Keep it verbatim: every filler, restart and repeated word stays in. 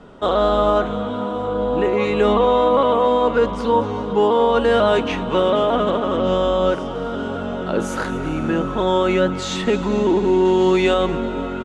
لیلا به دنبال اکبر، از خیمه هایت چه گویم